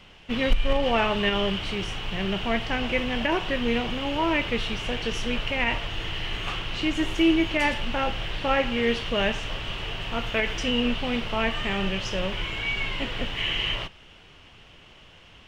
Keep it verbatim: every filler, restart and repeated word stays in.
Here for a while now, and she's having a hard time getting adopted. We don't know why, because she's such a sweet cat. She's a senior cat, about five years plus, about thirteen point five pounds or so.